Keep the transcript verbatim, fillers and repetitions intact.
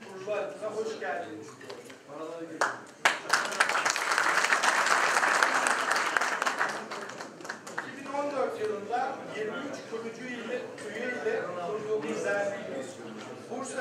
Kurularınıza hoş geldiniz. iki bin on dört yılında yirmi üç kurucu ile üye ile kurduğumuz derneğimiz Bursa